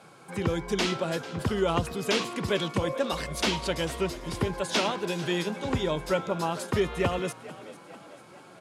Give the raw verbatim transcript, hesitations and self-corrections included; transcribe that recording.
Die Leute lieber hätten. Früher hast du selbst gebettelt, heute machen's Feature-Gäste. Ich find das schade, denn während du hier auf Rapper machst, wird dir alles